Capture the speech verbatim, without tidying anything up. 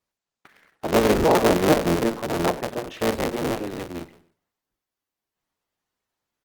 Ad ogni modo, gli ordini del comandante francese vennero eseguiti.